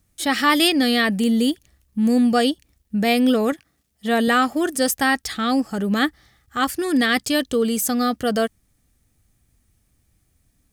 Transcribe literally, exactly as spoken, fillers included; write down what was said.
शाहले नयाँ दिल्ली, मुम्बई, बेङ्गलोर र लाहोर जस्ता ठाउँहरूमा आफ्नो नाट्य टोलीसँग प्रदर्शन